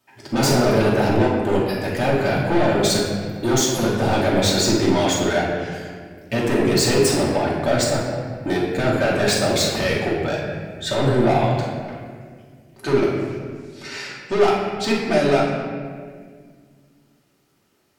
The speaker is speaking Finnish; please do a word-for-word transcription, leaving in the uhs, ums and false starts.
Mä sanon vielä tähän loppuun, että käykää koeossa, jos olette hakemassa City Masteria, etenkin seitsemänpaikkaista, niin käykää testaamassa E Q P. Se on hyvä auto. Kyllä. Hyvä. Sitten meillä